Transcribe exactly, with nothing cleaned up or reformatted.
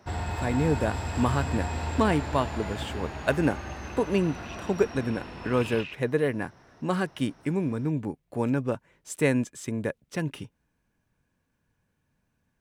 ꯐꯥꯏꯅꯦꯜꯗ ꯃꯍꯥꯛꯅ ꯃꯥꯏ ꯄꯥꯛꯂꯕ ꯁꯣꯠ ꯑꯗꯨꯅ ꯄꯨꯛꯅꯤꯡ ꯊꯧꯒꯠꯂꯗꯨꯅ ꯔꯣꯖꯔ ꯐꯦꯗꯔꯔꯅ ꯃꯍꯥꯛꯀꯤ ꯏꯃꯨꯡ ꯃꯅꯨꯡꯕꯨ ꯀꯣꯟꯅꯕ ꯁ꯭ꯇꯦꯟꯗꯁꯤꯡꯗ ꯆꯪꯈꯤ ꯫